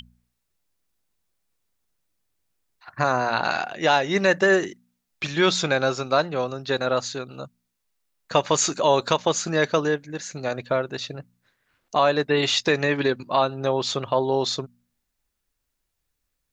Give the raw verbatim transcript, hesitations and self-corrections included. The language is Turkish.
Ha ya yine de biliyorsun en azından ya onun jenerasyonunu. Kafası o kafasını yakalayabilirsin yani kardeşini. Ailede işte ne bileyim anne olsun, hala olsun.